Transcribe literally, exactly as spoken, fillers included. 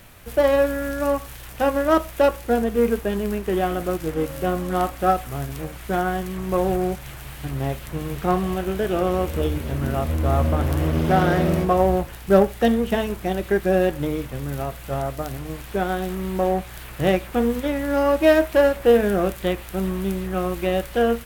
Pharaoh, tummer up top, from a doodle penny winkle yalla bug a big dumb rock top, my name is Rainbow. And next come with a little plate and a rock top on a moonshine bow. Broken shank and a crooked knee and a rock top on a moonshine bow. Take from Nero, get the Pharaoh, take from Nero, get the